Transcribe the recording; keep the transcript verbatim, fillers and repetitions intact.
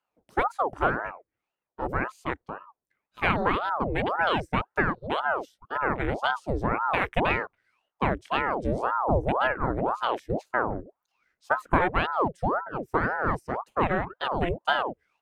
Pretzel card. Over a sector. Highlighting the many ways that their leaders and organizations are backing out their challenges all within their organizations' phone. Subscribe on YouTube and follow us on Twitter and LinkedIn